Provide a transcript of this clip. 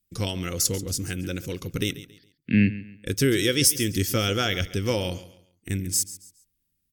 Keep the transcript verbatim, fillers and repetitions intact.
kamera och såg vad som hände när folk hoppade in. Mm. Jag tror, jag visste ju inte i förväg att det var en